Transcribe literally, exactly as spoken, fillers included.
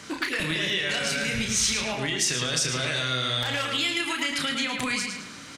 oui, dans euh, une émission. Oui, c'est vrai, c'est vrai. Euh... Alors, rien ne vaut d'être dit en poésie.